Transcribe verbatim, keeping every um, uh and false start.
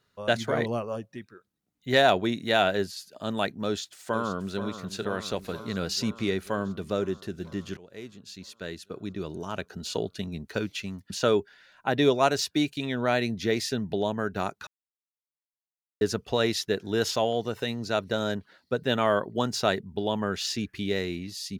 Uh, That's you right. Go a lot, lot deeper. Yeah, we yeah, it's unlike most firms, and we consider ourselves a you know a C P A firm devoted to the digital agency space, but we do a lot of consulting and coaching. So I do a lot of speaking and writing. Jason Blummer dot com is a place that lists all the things I've done, but then our one site, Blummer C P As, C